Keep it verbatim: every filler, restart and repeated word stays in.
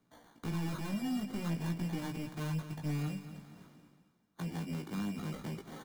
But I was wondering if you might happen to have any plans for tomorrow. I thought you were going on a